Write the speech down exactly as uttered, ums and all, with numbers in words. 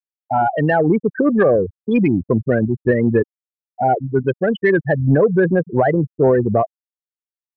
Uh, and now Lisa Kudrow, Phoebe from Friends, is saying that uh, the, the Friends creators had no business writing stories about